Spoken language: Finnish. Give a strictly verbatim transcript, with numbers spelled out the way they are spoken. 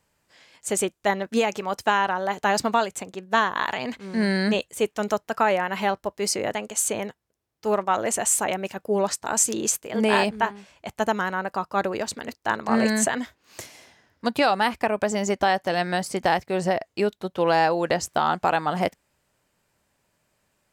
se sitten viekin mut väärälle, tai jos mä valitsenkin väärin, mm. niin sitten on totta kai aina helppo pysyä jotenkin siinä turvallisessa ja mikä kuulostaa siistiltä, niin. että, mm. että tämä en ainakaan kadu, jos mä nyt tämän valitsen. Mm. Mutta joo, mä ehkä rupesin sitten ajattelemaan myös sitä, että kyllä se juttu tulee uudestaan paremmalle hetkellä.